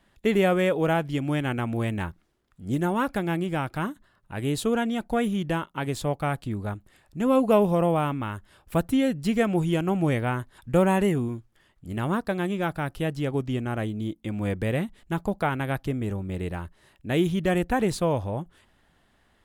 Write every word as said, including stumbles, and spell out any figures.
Rĩrĩa we ũrathiĩ mwena na mwena. Nyina wa kang'ang'i gaka agĩcũrania kwa ihinda agĩcoka akiuga, nĩ wauga ũhoro wa ma, batiĩ njige mũhiano mwega, ndora rĩu. Nyina wa kang'ang'i gaka akĩanjia gũthiĩ na raini ĩmwe mbere, nako kana gakĩmĩrũmĩrĩra. Na ihinda rĩtarĩ coho,